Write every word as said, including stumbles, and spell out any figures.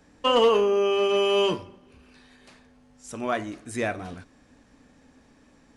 sama waa ji ziar naa la.